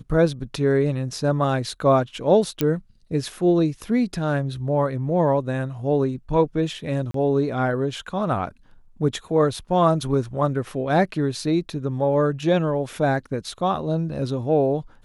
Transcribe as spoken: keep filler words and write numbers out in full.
The Presbyterian in semi-Scotch Ulster is fully three times more immoral than Holy Popish and Holy Irish Connaught, which corresponds with wonderful accuracy to the more general fact that Scotland as a whole